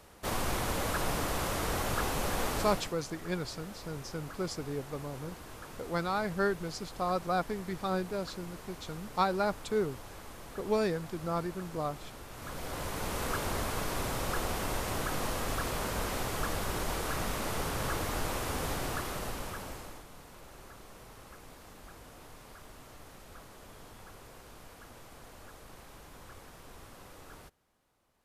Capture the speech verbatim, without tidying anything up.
Such was the innocence and simplicity of the moment that when I heard Missus Todd laughing behind us in the kitchen, I laughed too, but William did not even blush.